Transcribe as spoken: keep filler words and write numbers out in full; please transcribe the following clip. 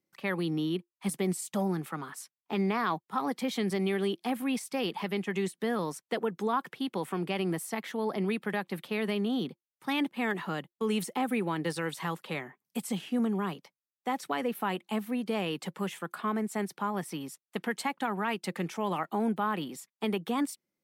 care we need has been stolen from us. And now, politicians in nearly every state have introduced bills that would block people from getting the sexual and reproductive care they need. Planned Parenthood believes everyone deserves health care. It's a human right. That's why they fight every day to push for common sense policies that protect our right to control our own bodies and against